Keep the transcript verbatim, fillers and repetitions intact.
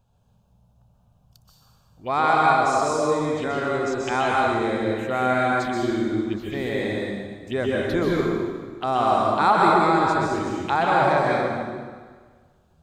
Wow, so many journalists out here trying to defend Jeffrey Toobin. Uh, I'll be honest with you, I don't have